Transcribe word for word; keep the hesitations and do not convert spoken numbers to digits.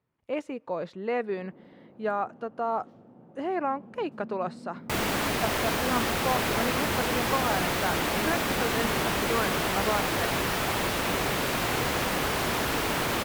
esikoislevyn. Ja tota, heillä on keikka tulossa tässä ihan kohta. Mä niin huppasin jo kohdaan, että yhdeksästoista ensimmäistä joensuuta varten.